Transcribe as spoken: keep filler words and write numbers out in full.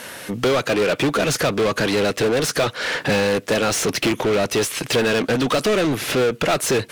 Była kariera piłkarska, była kariera trenerska, teraz od kilku lat jest trenerem edukatorem w pracy